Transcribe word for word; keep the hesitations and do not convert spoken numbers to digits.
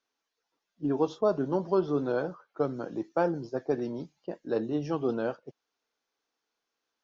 Il reçoit de nombreux honneurs comme les Palmes académiques, la Légion d'honneur, et cetera.